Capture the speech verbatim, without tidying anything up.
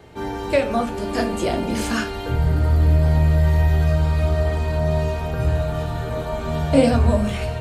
che è morto tanti anni fa. È amore.